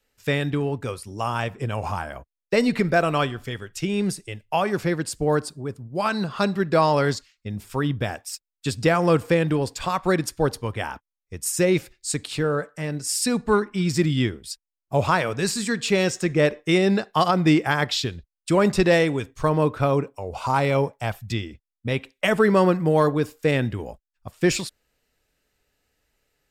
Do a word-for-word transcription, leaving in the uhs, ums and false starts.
FanDuel goes live in Ohio. Then you can bet on all your favorite teams in all your favorite sports with one hundred dollars in free bets. Just download FanDuel's top-rated sportsbook app. It's safe, secure, and super easy to use. Ohio, this is your chance to get in on the action. Join today with promo code Ohio F D. Make every moment more with FanDuel. Official